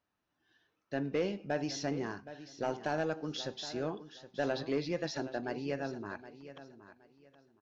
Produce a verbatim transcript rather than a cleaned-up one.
També va dissenyar l'altar de la Concepció de l'església de Santa Maria del Mar.